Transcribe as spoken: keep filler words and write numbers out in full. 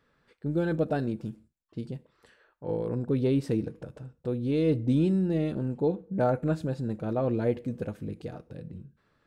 क्योंकि उन्हें पता नहीं थी, ठीक है, और उनको यही सही लगता था। तो ये दीन ने उनको डार्कनेस में से निकाला और लाइट की तरफ लेके आता है दीन।